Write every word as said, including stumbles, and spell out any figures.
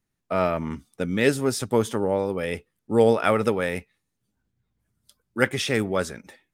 Um, the Miz was supposed to roll away, roll out of the way. Ricochet wasn't.